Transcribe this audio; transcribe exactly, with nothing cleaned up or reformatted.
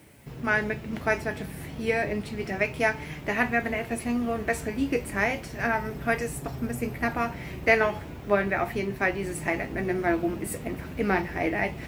Mal mit dem Kreuzfahrtschiff hier in Civitavecchia. Da hatten wir aber eine etwas längere und bessere Liegezeit. Ähm, heute ist es doch ein bisschen knapper. Dennoch wollen wir auf jeden Fall dieses Highlight mitnehmen, weil Rom ist einfach immer ein Highlight.